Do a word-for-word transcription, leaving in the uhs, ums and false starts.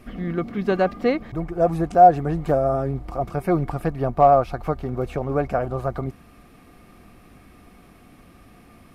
plus, le plus adapté. Donc là, vous êtes là, j'imagine qu'un un préfet ou une préfète ne vient pas à chaque fois qu'il y a une voiture nouvelle qui arrive dans un commissariat.